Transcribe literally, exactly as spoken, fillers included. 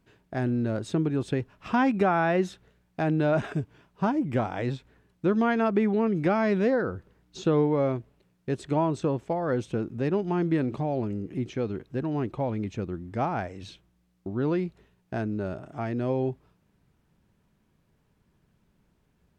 and uh, somebody will say, "Hi, guys," and uh, "Hi, guys." There might not be one guy there. So uh, it's gone so far as to they don't mind being calling each other. They don't mind calling each other guys, really. And uh, I know